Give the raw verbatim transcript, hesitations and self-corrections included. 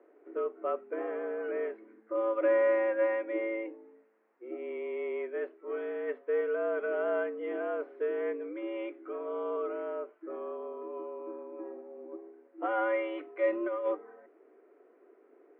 tu papel es pobre de mí, y después telarañas en mi corazón. Ay, que no